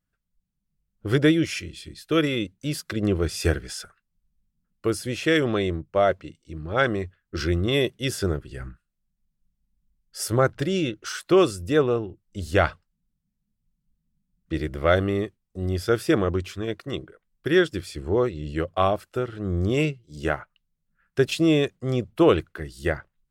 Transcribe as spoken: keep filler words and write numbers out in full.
Выдающиеся истории искреннего сервиса. Посвящаю моим папе и маме, жене и сыновьям. Смотри, что сделал я. Перед вами не совсем обычная книга. Прежде всего, ее автор не я. Точнее, не только я.